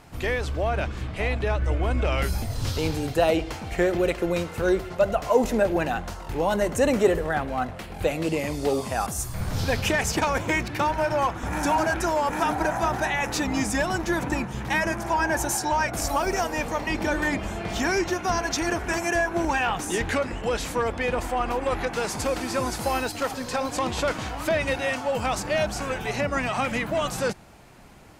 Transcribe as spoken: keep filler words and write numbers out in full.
Gaz Whiter, hand out the window. At the end of the day, Kurt Whitaker went through, but the ultimate winner, the one that didn't get it at round one, Whangarei Woolhouse. The Casco Edge Commodore, door-to-door, bumper-to-bumper action. New Zealand drifting at its finest. A slight slowdown there from Nico Reed. Huge advantage here to Whangarei Woolhouse. You couldn't wish for a better final. Look at this. Two of New Zealand's finest drifting talents on show. Whangarei Woolhouse absolutely hammering it home. He wants this.